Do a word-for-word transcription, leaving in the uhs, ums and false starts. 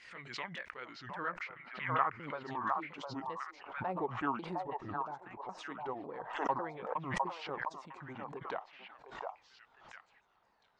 From his object by this interaction, not by the religious witness, Magua buried his weapon in the back of the prostrate Delaware, uttering an unearthly shout as he committed the death.